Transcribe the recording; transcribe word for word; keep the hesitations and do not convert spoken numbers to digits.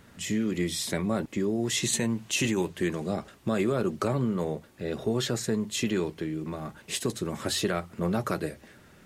重粒子線、まあ、量子線治療というのが、まあ、いわゆるがんの、えー、放射線治療という、まあ、一つの柱の中で